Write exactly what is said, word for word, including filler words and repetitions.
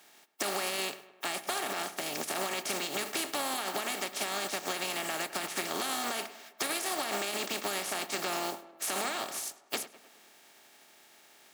the way I thought about things. I wanted to meet new people. I wanted the challenge of living in another country alone. Like, the reason why many people decide to go somewhere else